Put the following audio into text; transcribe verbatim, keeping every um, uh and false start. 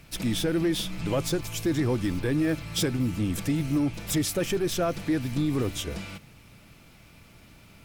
Servis dvacet čtyři hodin denně, sedm dní v týdnu, tři sta šedesát pět dní v roce.